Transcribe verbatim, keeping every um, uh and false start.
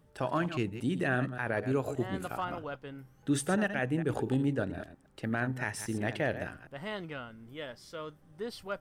تا آنکه دیدم عربی را خوب می‌فهمم. دوستان قدیم به خوبی می‌دانند که من تحصیل نکردم.